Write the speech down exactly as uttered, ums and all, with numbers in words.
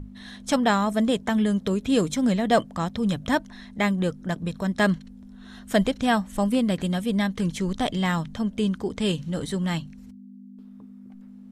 Trong đó, vấn đề tăng lương tối thiểu cho người lao động có thu nhập thấp đang được đặc biệt quan tâm. Phần tiếp theo, phóng viên Đài Tiếng nói Việt Nam thường trú tại Lào thông tin cụ thể nội dung này.